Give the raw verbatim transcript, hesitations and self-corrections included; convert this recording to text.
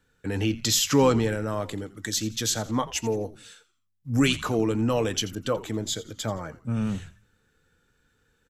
and then he'd destroy me in an argument because he just had much more recall and knowledge of the documents at the time. Mm.